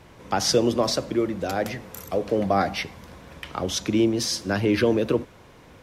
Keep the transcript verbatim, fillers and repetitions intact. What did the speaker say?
Passamos nossa prioridade ao combate aos crimes na região metropolitana.